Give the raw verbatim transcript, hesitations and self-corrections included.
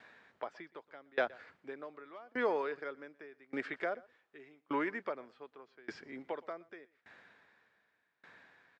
Pasitos cambia de nombre el barrio, es realmente dignificar, es incluir, y para nosotros es importante